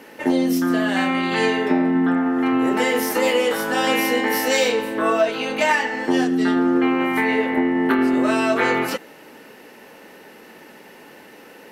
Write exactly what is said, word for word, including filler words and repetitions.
This time of year, and they said it's nice and safe, boy, you got nothing to fear. So I would